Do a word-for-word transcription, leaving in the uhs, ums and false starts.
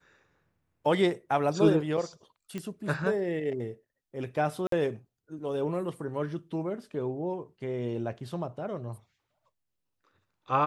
Oye, hablando de Sus, Bjork, ¿sí ajá. supiste el caso de lo de uno de los primeros youtubers que hubo que la quiso matar o no?